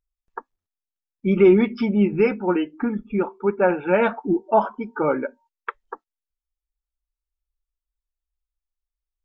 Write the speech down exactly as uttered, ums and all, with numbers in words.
Il est utilisé pour les cultures potagères ou horticoles.